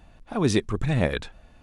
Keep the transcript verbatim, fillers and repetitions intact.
How is it prepared?